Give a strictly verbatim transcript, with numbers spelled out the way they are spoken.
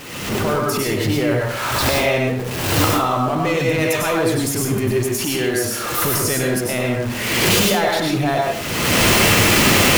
curved tier here. And um, my man Dan Titus recently did his tiers for sinners, and he actually had